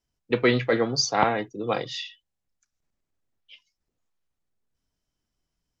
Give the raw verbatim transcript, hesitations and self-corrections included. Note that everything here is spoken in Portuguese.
Depois a gente pode almoçar e tudo mais.